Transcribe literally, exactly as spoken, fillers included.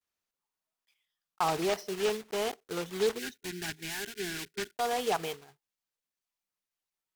Al día siguiente, los libios bombardearon el aeropuerto de Yamena.